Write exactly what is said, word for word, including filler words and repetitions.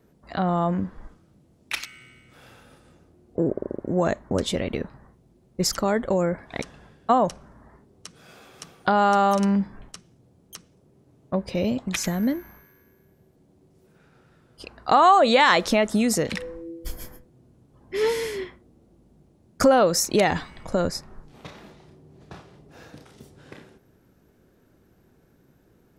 Um... What, what should I do? Discard or... I, oh! Um... Okay, examine? Oh yeah, I can't use it. Close, yeah, close.